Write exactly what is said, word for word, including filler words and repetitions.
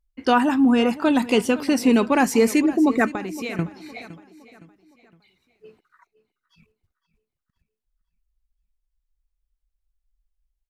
Todas las mujeres con las que él se obsesionó, por así decirlo, como que aparecieron.